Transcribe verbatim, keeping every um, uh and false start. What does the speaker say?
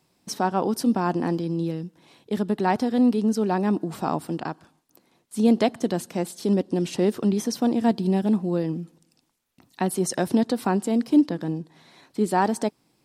des Pharao zum Baden an den Nil. Ihre Begleiterinnen gingen so lange am Ufer auf und ab. Sie entdeckte das Kästchen mitten im Schilf und ließ es von ihrer Dienerin holen. Als sie es öffnete, fand sie ein Kind darin. Sie sah, dass der